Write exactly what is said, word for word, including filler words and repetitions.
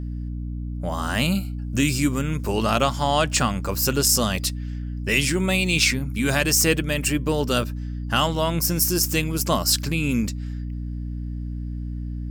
Why? The human pulled out a hard chunk of silicite. There's your main issue. You had a sedimentary buildup. How long since this thing was last cleaned?